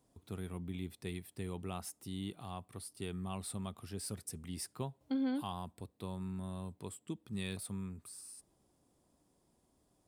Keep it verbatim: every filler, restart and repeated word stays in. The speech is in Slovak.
ktorí robili v tej, v tej oblasti a proste mal som akože srdce blízko mm-hmm. a potom postupne som